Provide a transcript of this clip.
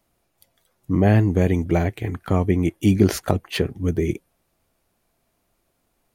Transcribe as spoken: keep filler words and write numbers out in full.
Man wearing black and carving a eagle sculpture with a